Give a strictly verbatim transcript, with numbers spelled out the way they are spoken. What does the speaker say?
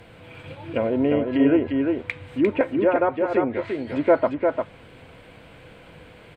Yang ini kiri, kiri. You can, you can up pusing. Jika tak, jika tak.